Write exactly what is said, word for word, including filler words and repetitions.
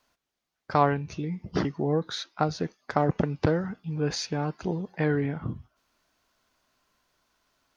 Currently, he works as a carpenter in the Seattle area.